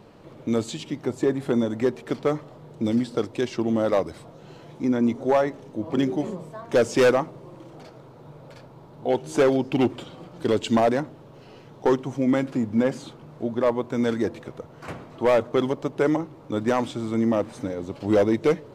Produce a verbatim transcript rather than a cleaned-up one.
на всички касиери в енергетиката на мистер Кеш Румен Радев и на Николай Купринков, касиера от село Труд, Кръчмаря, който в момента и днес ограбват енергетиката. Това е първата тема. Надявам се да се занимавате с нея. Заповядайте.